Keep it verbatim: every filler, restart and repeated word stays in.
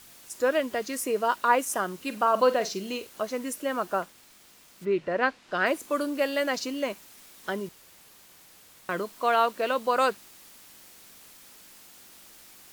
रेस्टॉरंटाची सेवा आयज सामकी बाबत आशिल्ली अशें दिसलें म्हाका. वेटराक कांयच पडून गेल्लें नाशिल्लें आनी हाडूंक कळाव केलो बरोच.